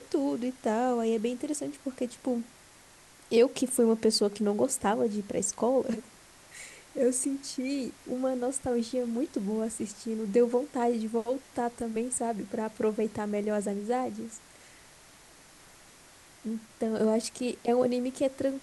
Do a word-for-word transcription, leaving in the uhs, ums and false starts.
tudo e tal. Aí é bem interessante porque, tipo, eu que fui uma pessoa que não gostava de ir pra escola, eu senti uma nostalgia muito boa assistindo. Deu vontade de voltar também, sabe? Pra aproveitar melhor as amizades. Então, eu acho que é um anime que é tranquilo.